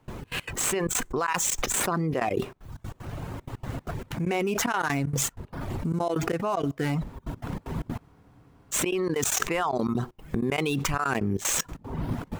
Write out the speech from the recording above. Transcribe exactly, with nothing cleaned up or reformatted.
since last Sunday. Many times, molte volte. Seen this film many times.